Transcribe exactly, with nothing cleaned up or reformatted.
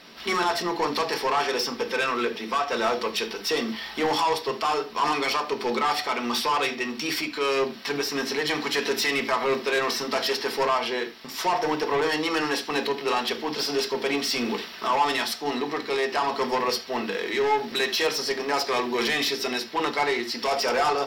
Nimeni n-a ținut cont, toate forajele sunt pe terenurile private ale altor cetățeni. E un haos total. Am angajat topografi care măsoară, identifică, trebuie să ne înțelegem cu cetățenii pe acolo terenuri sunt aceste foraje. Foarte multe probleme, nimeni nu ne spune totul de la început, trebuie să descoperim singuri. Oamenii ascund lucruri că le e teamă că vor răspunde. Eu le cer să se gândească la Lugojeni și să ne spună care e situația reală